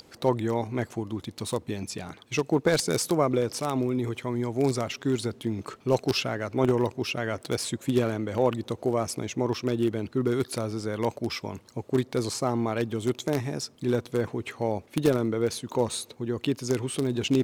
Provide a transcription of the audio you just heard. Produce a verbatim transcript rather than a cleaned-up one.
tagja megfordult itt a Szapiencián. És akkor persze ezt tovább lehet számolni, hogyha mi a vonzás körzetünk lakosságát, magyar lakosságát vesszük figyelembe, Hargita, Kovászna és Maros megyében kb. ötszázezer lakos van, akkor itt ez a szám már egy az ötvenhez, illetve hogyha figyelembe vesszük azt, hogy a kétezer-huszonegyes